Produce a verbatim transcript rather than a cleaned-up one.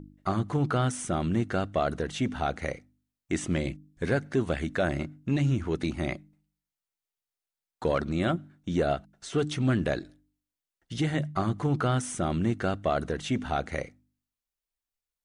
आंखों का सामने का पारदर्शी भाग है। इसमें रक्त वाहिकाएं नहीं होती हैं। कॉर्निया या स्वच्छमंडल, यह आंखों का सामने का पारदर्शी भाग है।